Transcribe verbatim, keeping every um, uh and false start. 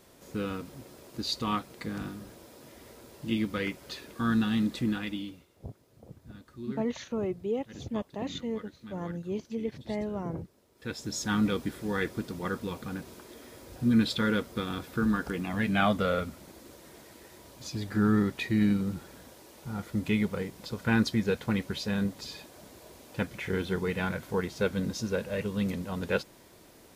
the the stock uh, Gigabyte R nine two ninety uh, cooler. Большой Берц, Наташа и Руслан ездили в Таиланд. Test the sound out before I put the water block on it. I'm going to start up uh, Furmark right now. Right now the this is Guru two uh, from Gigabyte. So fan speed's at twenty percent. Temperatures are way down at forty-seven. This is at idling and on the desktop.